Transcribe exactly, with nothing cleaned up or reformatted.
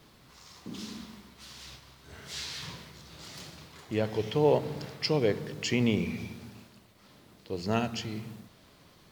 I ako to čovjek čini, to znači